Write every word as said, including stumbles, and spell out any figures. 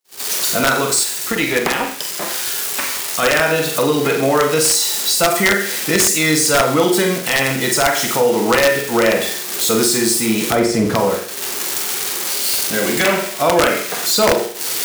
And that looks pretty good now. I added a little bit more of this stuff here. This is uh, Wilton, and it's actually called Red Red. So this is the icing color. There we go. All right, so